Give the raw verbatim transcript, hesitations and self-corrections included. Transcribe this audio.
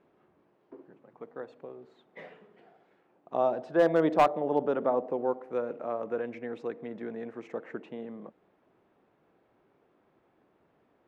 Here's my clicker, I suppose. Uh, today I'm going to be talking a little bit about the work that, uh, that engineers like me do in the infrastructure team.